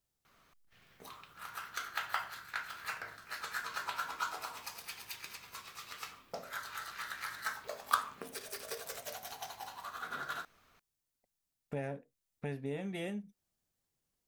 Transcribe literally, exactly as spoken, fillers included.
Pues, pues bien, bien.